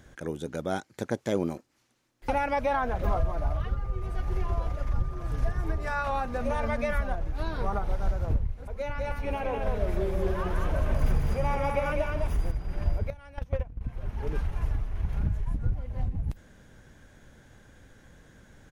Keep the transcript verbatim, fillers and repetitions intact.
ቀረው ዘገባ ተከታዩ ነው።